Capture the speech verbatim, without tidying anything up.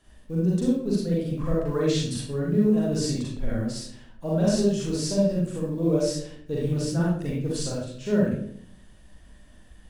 When the Duke was making preparations for a new embassy to Paris, a message was sent him from Louis that he must not think of such a journey.